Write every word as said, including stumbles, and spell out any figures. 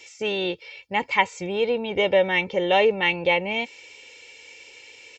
عکسی نه تصویری میده به من که لای منگنه